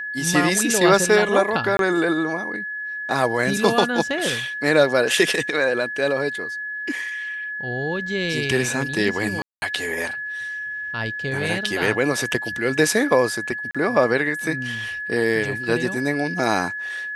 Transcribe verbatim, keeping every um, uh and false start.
¿Y si Maui dice lo si va a va a hacer La ser La Roca. Roca el, el Maui? Ah, bueno. Sí lo van a hacer. Mira, parece que me adelanté a los hechos. Qué Oye, interesante. Bueno, buenísimo. habrá que ver. Hay que Habrá que ver. verla. Bueno, ¿se te cumplió el deseo? ¿Se te cumplió? A ver, este, Mm, eh, yo ya, ya creo. tienen una.